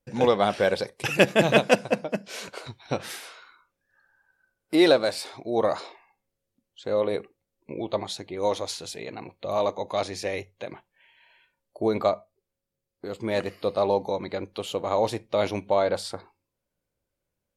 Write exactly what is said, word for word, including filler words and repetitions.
Mulla on vähän persekki. Ilves-ura. Se oli muutamassakin osassa siinä, mutta alkoi kahdeksankymmentäseitsemän. Kuinka, jos mietit tuota logoa, mikä nyt tuossa on vähän osittain sun paidassa,